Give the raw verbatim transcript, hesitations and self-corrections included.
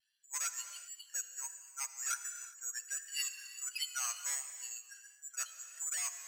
poradzić kwestiom, na to jakie są priorytety, rodzina, dom, infrastruktura.